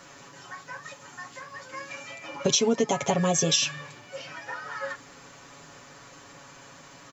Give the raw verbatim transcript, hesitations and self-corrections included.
Почему ты так тормозишь?